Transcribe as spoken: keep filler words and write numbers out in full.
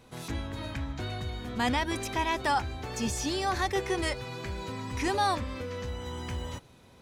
学ぶ力と自信を育むクモン。